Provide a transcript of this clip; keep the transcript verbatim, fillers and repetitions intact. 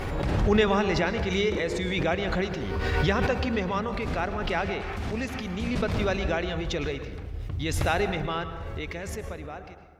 उन्हें वहां ले जाने के लिए एसयूवी गाड़ियां खड़ी थी। यहां तक कि मेहमानों के कारवां के आगे पुलिस की नीली बत्ती वाली गाड़ियां भी चल रही थी। ये सारे मेहमान एक ऐसे परिवार के थे